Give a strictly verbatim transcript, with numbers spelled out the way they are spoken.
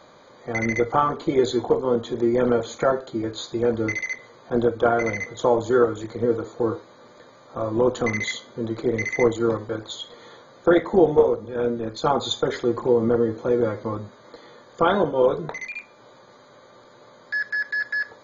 And the pound key is equivalent to the M F start key. It's the end of end of dialing. It's all zeros. You can hear the four uh, low tones indicating four zero bits. Very cool mode, and it sounds especially cool in memory playback mode. Final mode